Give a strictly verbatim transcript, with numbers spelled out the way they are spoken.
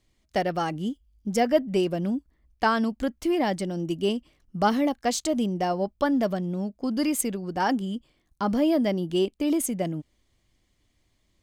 ತರವಾಗಿ ಜಗದ್ದೇವನು ತಾನು ಪೃಥ್ವಿರಾಜನೊಂದಿಗೆ ಬಹಳ ಕಷ್ಟದಿಂದ ಒಪ್ಪಂದವನ್ನು ಕುದುರಿಸಿರುವುದಾಗಿ ಅಭಯದನಿಗೆ ತಿಳಿಸಿದನು.